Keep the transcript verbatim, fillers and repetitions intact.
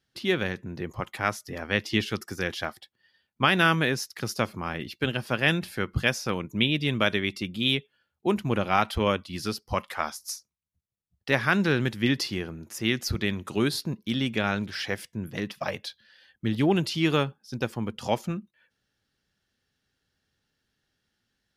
Tierwelten, dem Podcast der Welttierschutzgesellschaft. Mein Name ist Christoph May. Ich bin Referent für Presse und Medien bei der W T G und Moderator dieses Podcasts. Der Handel mit Wildtieren zählt zu den größten illegalen Geschäften weltweit. Millionen Tiere sind davon betroffen.